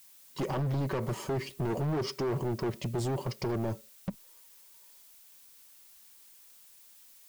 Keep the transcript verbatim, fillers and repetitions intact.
Die Anlieger befürchten eine Ruhestörung durch die Besucherströme.